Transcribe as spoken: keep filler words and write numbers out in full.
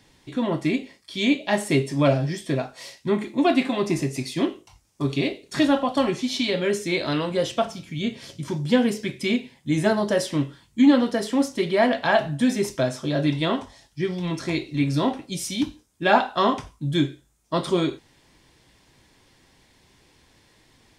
commenter, qui est A sept, voilà, juste là. Donc, on va décommenter cette section. Ok, très important, le fichier YAML, c'est un langage particulier. Il faut bien respecter les indentations. Une indentation, c'est égal à deux espaces. Regardez bien, je vais vous montrer l'exemple. Ici, là, un, deux. Entre